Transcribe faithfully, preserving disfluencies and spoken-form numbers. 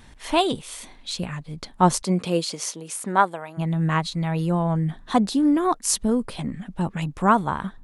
Faith, she added, ostentatiously smothering an imaginary yawn, had you not spoken about my brother,